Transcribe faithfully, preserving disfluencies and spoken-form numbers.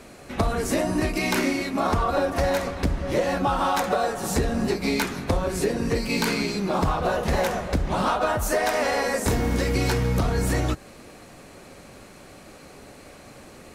और जिंदगी मोहब्बत है, ये मोहब्बत जिंदगी, और जिंदगी मोहब्बत है, मोहब्बत से जिंदगी और जिंदगी।